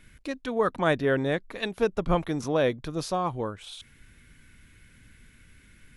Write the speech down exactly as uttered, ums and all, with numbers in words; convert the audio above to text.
Get to work, my dear Nick, and fit the pumpkin's leg to the sawhorse.